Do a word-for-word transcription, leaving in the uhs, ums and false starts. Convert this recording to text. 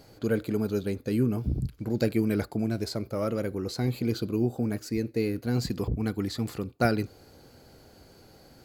dura el kilómetro treinta y uno, ruta que une las comunas de Santa Bárbara con Los Ángeles. Se produjo un accidente de tránsito, una colisión frontal